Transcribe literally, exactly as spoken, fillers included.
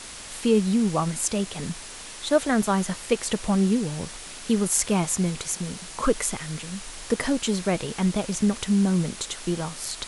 Fear you are mistaken. Chauvelin's eyes are fixed upon you all. He will scarce notice me. Quick, Sir Andrew. The coach is ready, and there is not a moment to be lost.